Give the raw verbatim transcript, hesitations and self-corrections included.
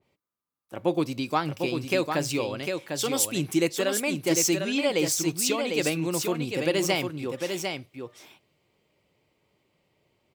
Tra poco ti dico anche in che occasione, che occasione sono spinti letteralmente, sono spinti a seguire le istruzioni, a seguire le istruzioni che vengono fornite. Che vengono per esempio, fornite. Per esempio